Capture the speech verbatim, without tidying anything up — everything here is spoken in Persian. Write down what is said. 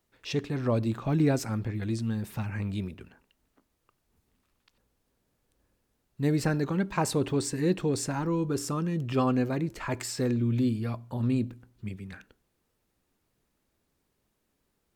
شکل رادیکالی از امپریالیسم فرهنگی میدونه. نویسندگان پساتوسعه توسعه رو به سان جانوری تکسلولی یا آمیب میبینن.